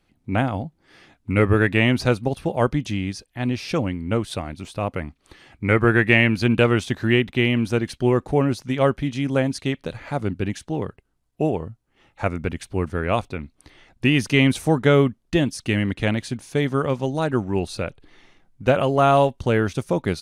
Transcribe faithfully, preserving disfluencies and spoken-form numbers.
Now, Neuberger Games has multiple R P Gs and is showing no signs of stopping. Neuberger Games endeavors to create games that explore corners of the R P G landscape that haven't been explored, or haven't been explored very often. These games forego dense gaming mechanics in favor of a lighter rule set that allow players to focus